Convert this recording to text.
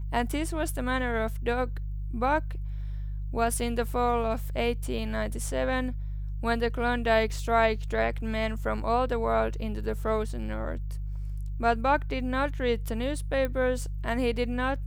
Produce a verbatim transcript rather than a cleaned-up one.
and this was the manner of dog Buck was in the fall of eighteen ninety-seven, when the Klondike strike dragged men from all the world into the frozen north. But Buck did not read the newspapers, and he did not